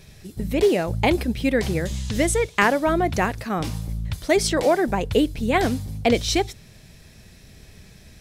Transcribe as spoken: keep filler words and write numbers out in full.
video, and computer gear, visit Adorama dot com. Place your order by eight p m and it ships